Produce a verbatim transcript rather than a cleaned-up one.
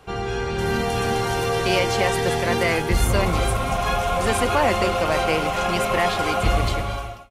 Я часто страдаю бессонницей. Засыпаю только в отелях, не спрашивайте почему.